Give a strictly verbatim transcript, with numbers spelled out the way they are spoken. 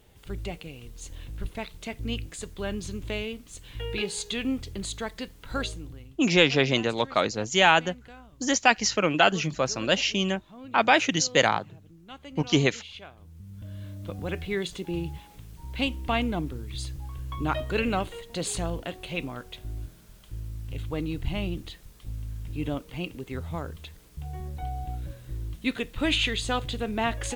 for decades, perfect techniques of blends and fades, be a student instructed personally. Em dia de agenda local esvaziada, os destaques foram dados de inflação da China abaixo do esperado, o que reforça but what appears to be paint by numbers, not good enough to sell at Kmart. If when you paint, you don't paint with your heart. You could push yourself to the max